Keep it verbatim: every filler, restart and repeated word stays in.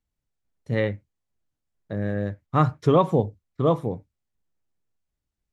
T. Ee, ha trafo. Trafo.